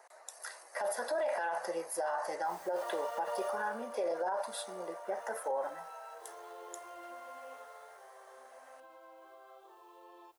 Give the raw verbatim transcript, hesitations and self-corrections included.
Calzature caratterizzate da un plateau particolarmente elevato sono le piattaforme.